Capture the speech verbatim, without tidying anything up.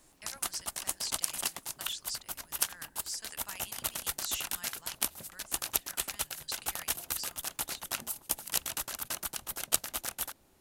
Ever was it best day in a fleshless day with her, so that by any means she might lighten the burthen that her friend must carry in his arms.